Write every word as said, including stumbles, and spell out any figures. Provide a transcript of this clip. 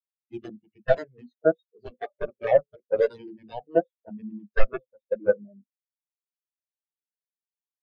Identificar les llistes és el factor clau per poder eliminar-les o minimitzar-les posteriorment.